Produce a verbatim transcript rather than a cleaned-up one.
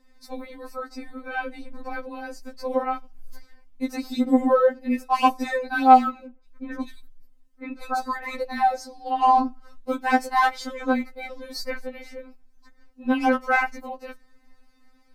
It's what we refer to uh, the Hebrew Bible as the Torah. It's a Hebrew word, and it's often um, interpreted as law, but that's actually like a loose definition, not a practical definition.